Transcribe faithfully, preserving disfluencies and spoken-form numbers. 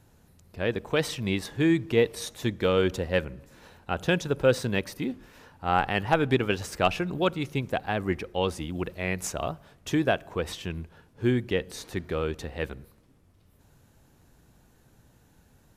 Okay, the question is, who gets to go to heaven? Uh, turn to the person next to you uh, and have a bit of a discussion. What do you think the average Aussie would answer to that question, who gets to go to heaven?